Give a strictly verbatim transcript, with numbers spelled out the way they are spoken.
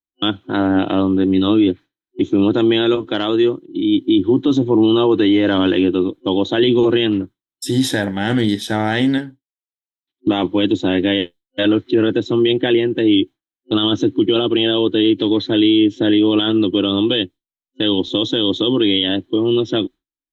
a, a, a donde mi novia. Y fuimos también a los Caraudios y, y justo se formó una botellera, ¿vale? Que to- tocó salir corriendo. Sí, sí, hermano, y esa vaina. Va, pues tú sabes que allá los chorretes son bien calientes y nada más se escuchó la primera botella y tocó salir, salir volando, pero no, hombre, se gozó, se gozó, porque ya después uno se